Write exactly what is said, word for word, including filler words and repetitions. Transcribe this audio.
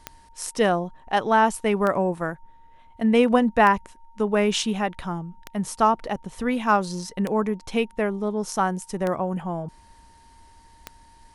Still, at last they were over, and they went back the way she had come, and stopped at the three houses in order to take their little sons to their own home.